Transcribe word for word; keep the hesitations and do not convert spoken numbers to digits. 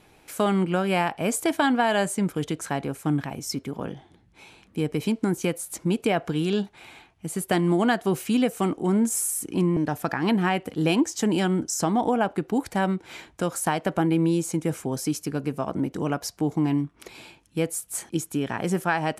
Von Gloria Estefan war das im Frühstücksradio von Rai Südtirol. Wir befinden uns jetzt Mitte April. Es ist ein Monat, wo viele von uns in der Vergangenheit längst schon ihren Sommerurlaub gebucht haben. Doch seit der Pandemie sind wir vorsichtiger geworden mit Urlaubsbuchungen. Jetzt ist die Reisefreiheit